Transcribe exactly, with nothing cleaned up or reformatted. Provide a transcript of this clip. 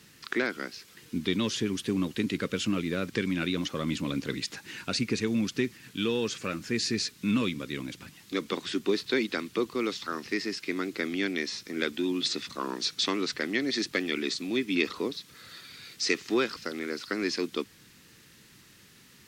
claras. De no ser usted una auténtica personalidad, terminaríamos ahora mismo la entrevista. Así que, según usted, los franceses no invadieron España. No, por supuesto, y tampoco los franceses queman camiones en la Dulce France. Son los camiones españoles muy viejos, se fuerzan en las grandes autopistas